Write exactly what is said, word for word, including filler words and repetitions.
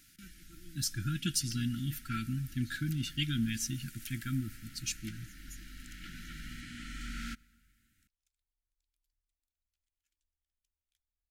Es gehörte zu seinen Aufgaben, dem König regelmäßig auf der Gambe vorzuspielen.